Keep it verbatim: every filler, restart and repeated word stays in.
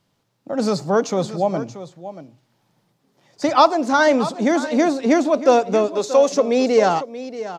Notice this virtuous this woman. Virtuous woman. See, oftentimes, here's, here's, here's what the, the, the social media